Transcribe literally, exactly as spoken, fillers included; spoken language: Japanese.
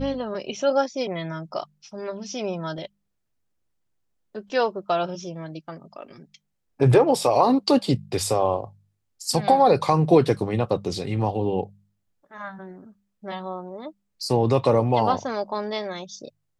え、でも忙しいね、なんか。そんな伏見まで。右京区から伏見まで行かなあかんなんて。え、でもさ、あの時ってさ、そこまでうん。観光客もいなかったじゃん、今ほど。うん。なるほどね。そう、だからで、バスまも混んでないし。